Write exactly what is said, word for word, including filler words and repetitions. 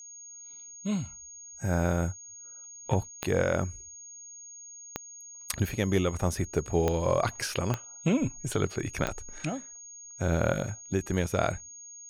Mm. Eh, och eh, nu fick jag en bild av att han sitter på axlarna mm. istället för i knät. Ja. Eh, lite mer så här